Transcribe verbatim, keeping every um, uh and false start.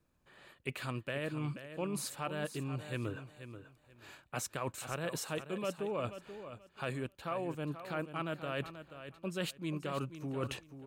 Ich kann beten, uns Vater in Himmel. As gaut Vater is heit immer door. Hei hört tau, wenn kein aner deit, und secht min gaudet Burt.